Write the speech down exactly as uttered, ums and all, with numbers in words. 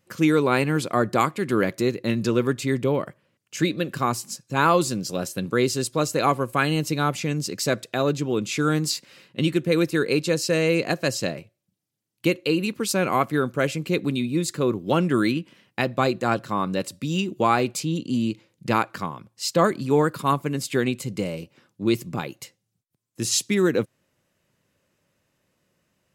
Clear aligners are doctor-directed and delivered to your door. Treatment costs thousands less than braces, plus they offer financing options, accept eligible insurance, and you could pay with your H S A, F S A. Get eighty percent off your impression kit when you use code WONDERY at byte dot com. That's B Y T E dot com. Start your confidence journey today with Byte. The spirit of